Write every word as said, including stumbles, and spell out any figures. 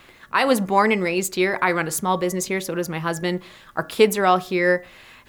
I was born and raised here. I run a small business here, so does my husband. Our kids are all here.